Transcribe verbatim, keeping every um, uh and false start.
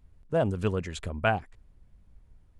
Then the villagers come back.